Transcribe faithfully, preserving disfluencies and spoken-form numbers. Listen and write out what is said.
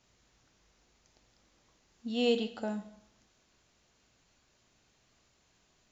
ерика